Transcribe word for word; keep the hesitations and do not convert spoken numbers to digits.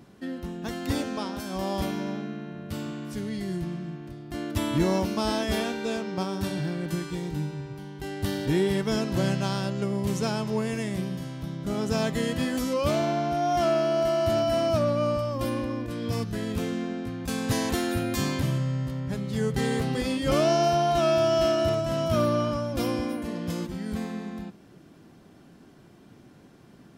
I give my all to you. You're my end and my beginning. Even when I lose, I'm winning, 'cause I give you all of me, and you give me all of you.